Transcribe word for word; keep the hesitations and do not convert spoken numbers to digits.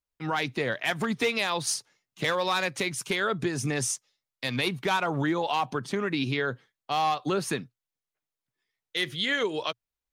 right there. Everything else, Carolina takes care of business, and they've got a real opportunity here. Uh, listen, if you,